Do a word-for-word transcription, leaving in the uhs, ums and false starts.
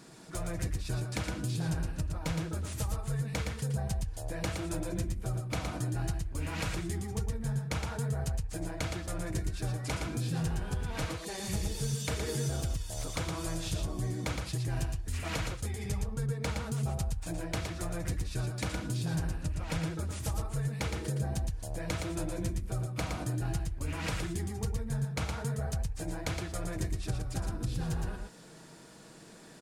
Gonna make a shot time shine. The party, but the stars ain't here tonight. Dancing underneath the party light. When I see you with that body right. Tonight we're gonna get a shot time shine. Okay, just give it up. So come on and show me what you got. It's about to be on, baby, non-stop. Tonight we're gonna get a shot time shine. The party, but the stars ain't here tonight. Dancing underneath the party light. When I see you with that body right. Tonight we're gonna get a shot time shine.